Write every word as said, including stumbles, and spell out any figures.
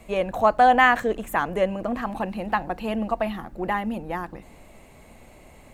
เย็นควอเตอร์หน้าคืออีกสามเดือนมึงต้องทำคอนเทนต์ต่างประเทศมึงก็ไปหากูได้ไม่เห็นยากเลย